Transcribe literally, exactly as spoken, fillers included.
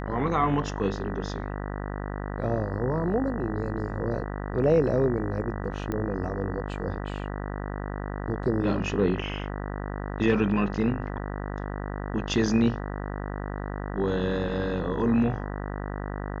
هو عامة عمل ماتش كويس إيريك جارسيا. اه هو عموما يعني هو قليل قوي من لعيبة برشلونة اللي عملوا ماتش وحش. لا ممكن مش قليل. جيرارد مارتين وتشيزني وأولمو